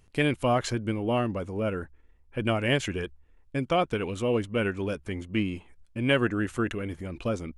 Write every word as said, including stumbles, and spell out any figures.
Ken Fox had been alarmed by the letter, had not answered it, and thought that it was always better to let things be, and never to refer to anything unpleasant.